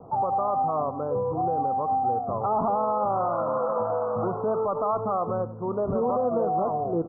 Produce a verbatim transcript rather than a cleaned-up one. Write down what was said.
पता था मैं छूने में वक्त लेता हूँ, उसे पता था मैं छूने में वक्त लेता हूँ।